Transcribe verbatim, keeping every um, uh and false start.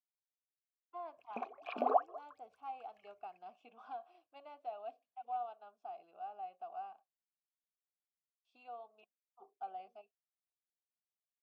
น่าจะ น่าจะใช่อันเดียวกันนะ คิดว่า ไม่แน่ใจว่าเรียกว่าวัดน้ำใส หรือว่าอะไร แต่ว่า คิโยมิสุ อะไรสัก